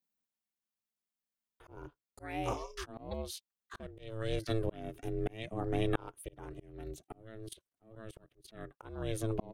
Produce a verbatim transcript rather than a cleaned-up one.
Gray trolls could be reasoned with and may or may not feed on humans. Ogres, ogres were considered unreasonable